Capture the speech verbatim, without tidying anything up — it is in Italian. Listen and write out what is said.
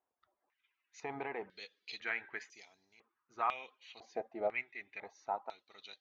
Sembrerebbe che già in questi anni Zhao fosse attivamente interessata al progetto